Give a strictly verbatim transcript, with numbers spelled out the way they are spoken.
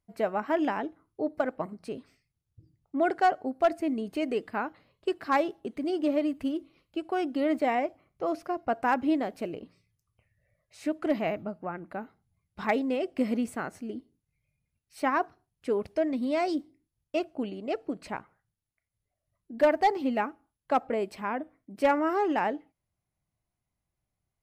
जवाहरलाल ऊपर पहुंचे। मुड़कर ऊपर से नीचे देखा कि खाई इतनी गहरी थी कि कोई गिर जाए तो उसका पता भी न चले। शुक्र है भगवान का, भाई ने गहरी सांस ली। साहब, चोट तो नहीं आई? एक कुली ने पूछा। गर्दन हिला, कपड़े झाड़ जवाहरलाल